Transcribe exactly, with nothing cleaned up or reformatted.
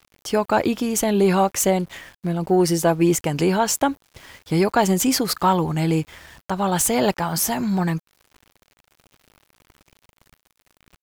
joka ikisen lihakseen. Meillä on kuusisataaviisikymmentä lihasta ja jokaisen sisuskaluun, eli tavallaan selkä on semmoinen